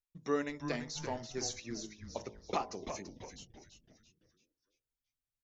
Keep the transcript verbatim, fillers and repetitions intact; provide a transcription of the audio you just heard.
burning tanks from his view of the battlefield.